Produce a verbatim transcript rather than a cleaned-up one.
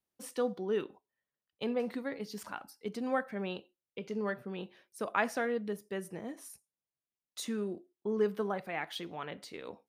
was still blue. In Vancouver, it's just clouds. It didn't work for me. It didn't work for me. So I started this business to live the life I actually wanted to.